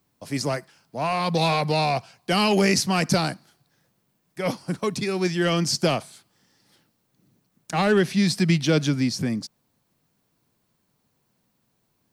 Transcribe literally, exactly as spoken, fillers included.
If he's like, blah, blah, blah, don't waste my time. Go, go deal with your own stuff. I refuse to be judge of these things.